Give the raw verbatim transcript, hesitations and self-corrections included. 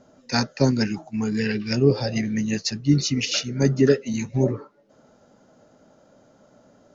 itatangaje ku mugaragaro, hari ibimenyetso byinshi bishimangira iyi nkuru.